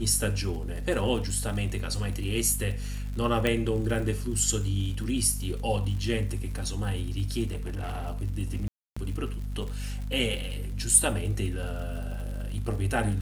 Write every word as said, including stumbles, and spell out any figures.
in stagione, però giustamente casomai Trieste, non avendo un grande flusso di turisti o di gente che casomai richiede quella, quel determinato tipo di prodotto, e giustamente il, il proprietario